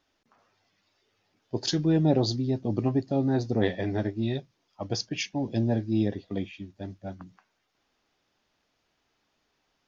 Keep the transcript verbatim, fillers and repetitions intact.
Potřebujeme rozvíjet obnovitelné zdroje energie a bezpečnou energii rychlejším tempem.